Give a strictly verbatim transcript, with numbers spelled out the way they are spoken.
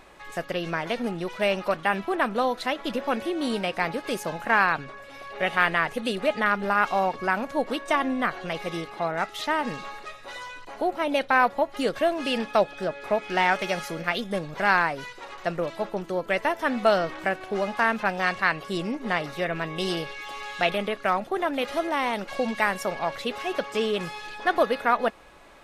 สตรีหมายเลขหนึ่งยูเครนกดดันผู้นำโลกใช้อิทธิพลที่มีในการยุติสงครามประธานาธิบดีเวียดนามลาออกหลังถูกวิจารณ์หนักในคดีคอร์รัปชันกู้ภัยเนปาลพบเหยื่อเครื่องบินตกเกือบครบแล้วแต่ยังสูญหายอีกหนึ่งรายตำรวจควบคุมตัวเกรตา ทันเบิร์กประท้วงต้านพลังงานถ่านหินในเยอรมนีไบเดนเรียกร้องผู้นำเนเธอร์แลนด์คุมการส่งออกชิปให้กับจีนและบทวิเคราะห์